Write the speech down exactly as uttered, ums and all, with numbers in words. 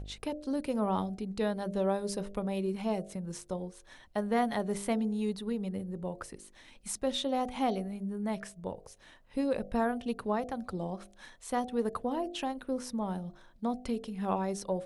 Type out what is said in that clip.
She kept looking around, in turn at the rows of pomaded heads in the stalls, and then at the semi-nude women in the boxes, especially at Helen in the next box, who, apparently quite unclothed, sat with a quiet, tranquil smile, not taking her eyes off